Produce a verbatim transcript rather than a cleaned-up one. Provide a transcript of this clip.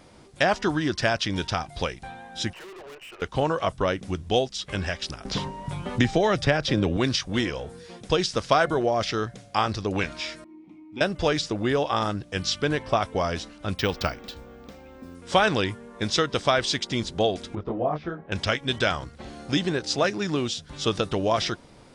After reattaching the top plate, secure the winch to the corner upright with bolts and hex nuts. Before attaching the winch wheel, place the fiber washer onto the winch. Then place the wheel on and spin it clockwise until tight. Finally, insert the five sixteenths bolt with the washer and tighten it down, leaving it slightly loose so that the washer